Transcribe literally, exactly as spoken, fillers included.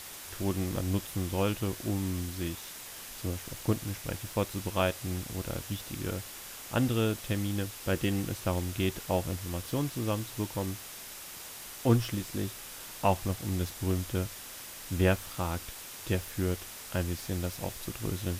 Methoden man nutzen sollte, um sich zum Beispiel auf Kundengespräche vorzubereiten oder wichtige andere Termine, bei denen es darum geht, auch Informationen zusammenzubekommen. Und schließlich auch noch um das berühmte Wer fragt, der führt, ein bisschen das aufzudröseln.